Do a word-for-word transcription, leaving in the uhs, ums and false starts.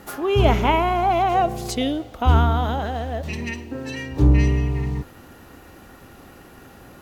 we have to part.